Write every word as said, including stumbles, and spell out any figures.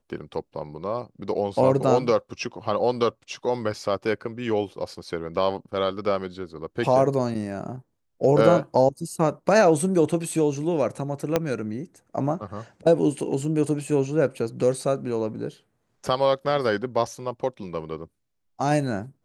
diyelim toplam buna. Bir de on saat, Oradan on dört buçuk, hani on dört buçuk on beş saate yakın bir yol aslında serüveni. Daha herhalde devam edeceğiz yola. Peki. pardon ya. Oradan E, altı saat bayağı uzun bir otobüs yolculuğu var. Tam hatırlamıyorum Yiğit. Ama aha. bayağı bir uz- uzun bir otobüs yolculuğu yapacağız. Dört saat bile olabilir. Tam olarak neredeydi? Boston'dan Portland'a mı dedin? Aynen.